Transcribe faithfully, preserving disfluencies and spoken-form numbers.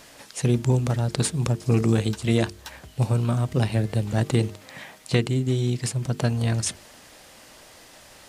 seribu empat ratus empat puluh dua Hijriah. Mohon maaf lahir dan batin. Jadi di kesempatan yang